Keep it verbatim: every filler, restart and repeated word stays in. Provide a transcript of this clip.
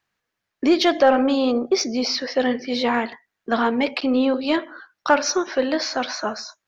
D iǧadarmiyen i s-d-yessutren tijɛal, dɣa mi akken yugi, qersen fell-as s rrṣaṣ.